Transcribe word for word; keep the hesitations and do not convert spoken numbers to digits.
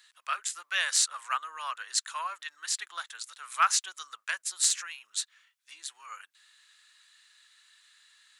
About the base of Rangirada is carved in mystic letters that are vaster than the beds of streams these words: